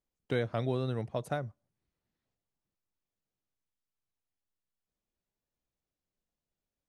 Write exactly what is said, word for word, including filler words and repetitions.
对，韩国的那种泡菜嘛。